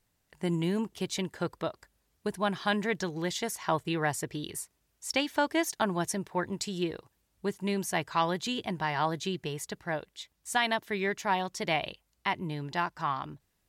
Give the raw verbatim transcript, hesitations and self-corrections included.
The Noom Kitchen Cookbook, with one hundred delicious healthy recipes. Stay focused on what's important to you with Noom's psychology and biology-based approach. Sign up for your trial today at Noom dot com.